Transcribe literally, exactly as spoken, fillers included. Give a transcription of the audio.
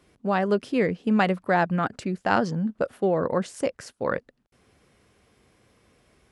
Why, look here, he might have grabbed not two thousand, but four or six for it.